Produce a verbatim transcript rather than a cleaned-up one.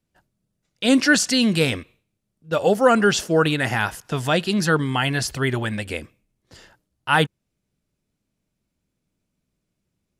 Interesting game. The over-under is forty and a half. The Vikings are minus three to win the game. I